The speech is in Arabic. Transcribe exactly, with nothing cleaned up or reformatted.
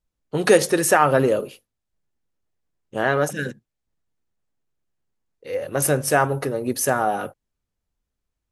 ممكن اشتري ساعة غالية قوي. يعني أنا مثلا، مثلا ساعة ممكن اجيب ساعة